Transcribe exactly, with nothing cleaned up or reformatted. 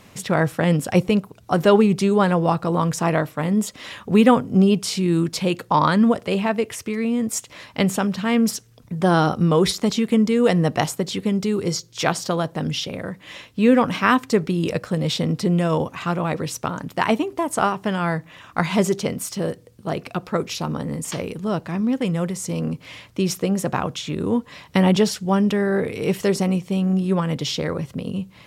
To our friends, I think although we do want to walk alongside our friends, we don't need to take on what they have experienced. And sometimes the most that you can do and the best that you can do is just to let them share. You don't have to be a clinician to know, how do I respond? I think that's often our, our hesitance to like approach someone and say, look, I'm really noticing these things about you, and I just wonder if there's anything you wanted to share with me.